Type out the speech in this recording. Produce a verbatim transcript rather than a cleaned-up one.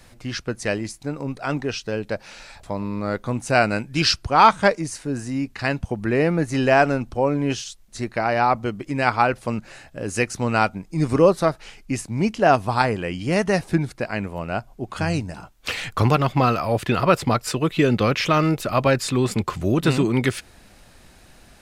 die Spezialisten und Angestellte von Konzernen. Die Sprache ist für sie kein Problem. Sie lernen Polnisch circa ja, innerhalb von äh, sechs Monaten. In Wrocław ist mittlerweile jeder fünfte Einwohner Ukrainer. Kommen wir nochmal auf den Arbeitsmarkt zurück hier in Deutschland. Arbeitslosenquote mhm. so ungefähr.